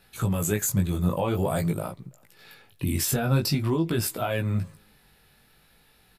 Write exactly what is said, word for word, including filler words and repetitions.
Komma sechs Millionen Euro eingeladen. Die Sanity Group ist ein